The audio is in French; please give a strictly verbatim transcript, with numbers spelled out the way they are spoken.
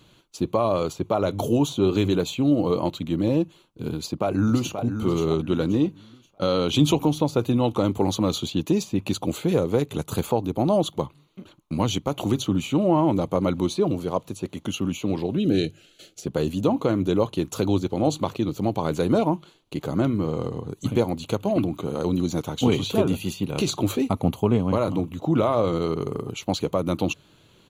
C'est pas, c'est pas la grosse révélation euh, entre guillemets. Euh, c'est pas le c'est scoop pas le euh, de l'année. Euh, j'ai une circonstance atténuante quand même pour l'ensemble de la société. C'est qu'est-ce qu'on fait avec la très forte dépendance, quoi. Moi, j'ai pas trouvé de solution. Hein. On a pas mal bossé. On verra peut-être s'il y a quelques solutions aujourd'hui, mais c'est pas évident quand même dès lors qu'il y a une très grosse dépendance marquée notamment par Alzheimer, hein, qui est quand même euh, hyper oui. handicapant. Donc euh, au niveau des interactions oui, sociales, très difficile. À, qu'est-ce qu'on fait à contrôler. Oui. Voilà. Donc du coup là, euh, je pense qu'il n'y a pas d'intention.